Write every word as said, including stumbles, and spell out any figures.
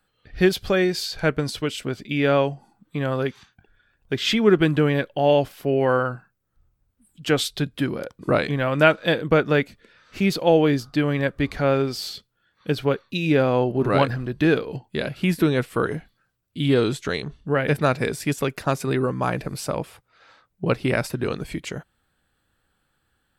his place had been switched with E O. You know, like like she would have been doing it all for just to do it, right? You know, and that, but like he's always doing it because is what E O would right. want him to do. Yeah, he's doing it for E O's dream, right? It's not his. He's like constantly remind himself what he has to do in the future.